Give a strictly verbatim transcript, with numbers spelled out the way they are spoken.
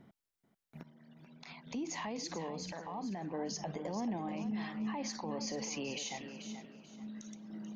These high schools are all members of the Illinois High School Association.